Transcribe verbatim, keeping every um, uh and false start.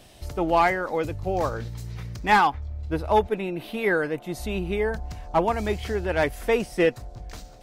the wire or the cord. Now, this opening here that you see here, I want to make sure that I face it